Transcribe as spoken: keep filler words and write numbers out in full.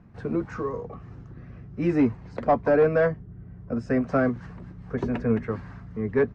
to neutral. Easy. Just pop that in there. At the same time, push it into neutral. And you're good.